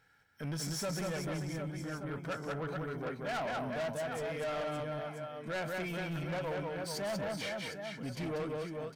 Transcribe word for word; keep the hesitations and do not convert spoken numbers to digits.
And this, and this is something, something that we, we, we're, we're working with right now, and that's a uh, graphene metal sandwich. You do